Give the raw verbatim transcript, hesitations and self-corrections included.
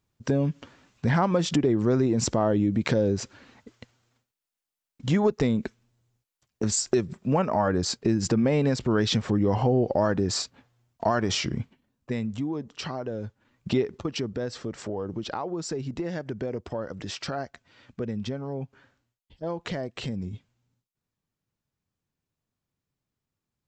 them, then how much do they really inspire you? Because you would think if if one artist is the main inspiration for your whole artist artistry, then you would try to get put your best foot forward, which I will say he did have the better part of this track. But in general, Hellcat Kenny